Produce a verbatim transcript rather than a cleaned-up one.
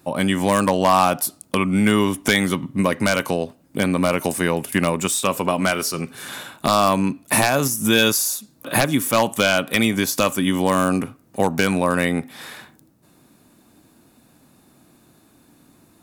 and you've learned a lot of new things like medical in the medical field, you know, just stuff about medicine. Um, has this, have you felt that any of this stuff that you've learned or been learning